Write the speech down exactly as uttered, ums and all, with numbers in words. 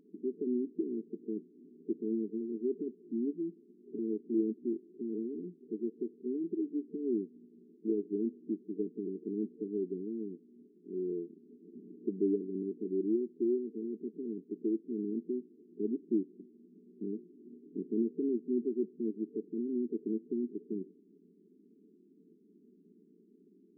Justamente esse ponto que tem alguns aplicativos para o cliente parar, fazer suas compras e sair. E a gente, se quiser parar também, descarregar, subir a mercadoria, ter então para parar, porque esse momento é difícil. Né? Então nós temos muitas opções de estacionamento aqui no centro, assim.